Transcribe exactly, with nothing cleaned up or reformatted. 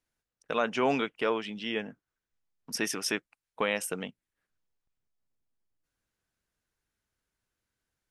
sei lá, Djonga, que é hoje em dia, né? Não sei se você conhece também.